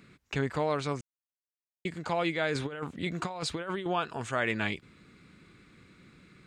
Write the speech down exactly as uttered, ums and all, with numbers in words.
Can we call ourselves? You can call you guys whatever. You can call us whatever you want on Friday night.